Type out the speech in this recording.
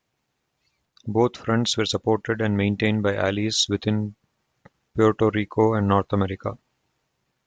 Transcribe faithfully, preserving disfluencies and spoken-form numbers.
Both fronts were supported and maintained by allies within Puerto Rico and North America.